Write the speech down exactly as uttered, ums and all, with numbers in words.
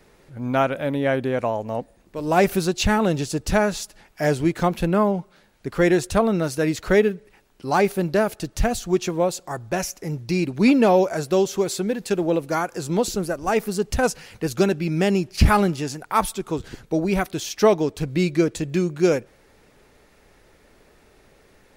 Not any idea at all, nope. But life is a challenge. It's a test. As we come to know, the Creator is telling us that He's created life and death to test which of us are best indeed. We know, as those who are submitted to the will of God, as Muslims, that life is a test. There's going to be many challenges and obstacles, but we have to struggle to be good, to do good.